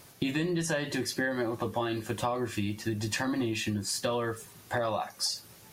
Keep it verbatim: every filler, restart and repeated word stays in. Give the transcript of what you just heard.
He then decided to experiment with applying photography to the determination of stellar parallax.